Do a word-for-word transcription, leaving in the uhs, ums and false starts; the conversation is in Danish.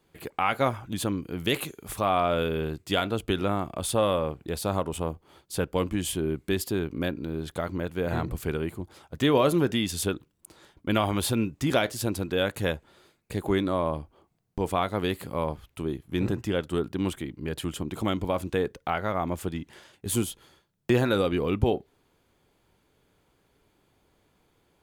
Akker ligesom væk fra øh, de andre spillere, og så, ja, så har du så sat Brøndbys øh, bedste mand øh, skakmat ved at have mm. ham på Federico. Og det er jo også en værdi i sig selv. Men når man sådan direkte Santander kan, kan gå ind og buffe Akker væk, og du ved, vinde mm. den direkte duel, det er måske mere tvivlsomt. Det kommer an på, hvilken dag Akker rammer, fordi jeg synes, det han lavede op i Aalborg,